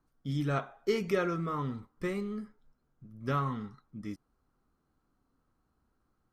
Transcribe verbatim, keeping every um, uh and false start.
Il a également peint dans des